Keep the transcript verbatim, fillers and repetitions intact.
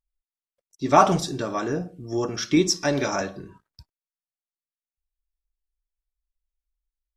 Die Wartungsintervalle wurden stets eingehalten.